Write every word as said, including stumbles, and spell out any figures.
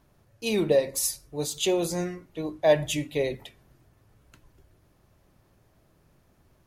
Eudex was chosen to adjudicate.